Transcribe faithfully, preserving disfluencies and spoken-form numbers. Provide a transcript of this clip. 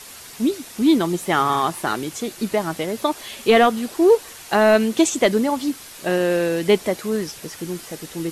Oui, oui, non, mais c'est un, c'est un métier hyper intéressant. Et alors, du coup, euh, qu'est-ce qui t'a donné envie euh, d'être tatoueuse? Parce que donc, ça t'est tombé